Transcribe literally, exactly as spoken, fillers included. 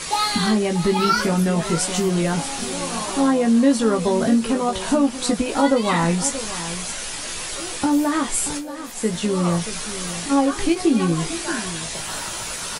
I am beneath your notice, Julia. I am miserable and cannot hope to be otherwise. Alas, said Julia, I pity you.